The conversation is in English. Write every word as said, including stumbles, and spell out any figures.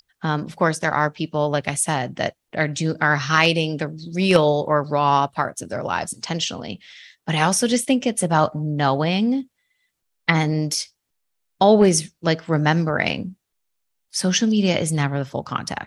Um, of course, there are people, like I said, that are do are hiding the real or raw parts of their lives intentionally. But I also just think it's about knowing and always like remembering social media is never the full context.